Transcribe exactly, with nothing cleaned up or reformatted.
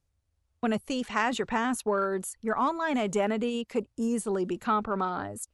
When a thief has your passwords, your online identity could easily be compromised.